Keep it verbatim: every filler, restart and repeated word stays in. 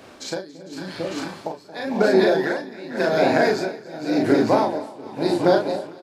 Az ember reménytelen helyzetben lévő választott népet